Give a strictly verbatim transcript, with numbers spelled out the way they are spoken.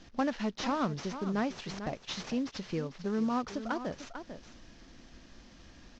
One of her charms is the nice respect she seems to feel for the remarks of others.